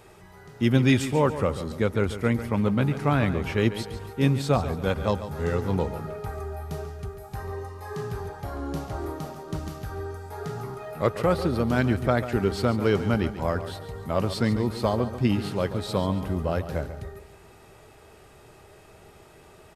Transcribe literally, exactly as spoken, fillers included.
Even these floor trusses get their strength from the many triangle shapes inside that help bear the load. A truss is a manufactured assembly of many parts, not a single solid piece like a sawn two by ten.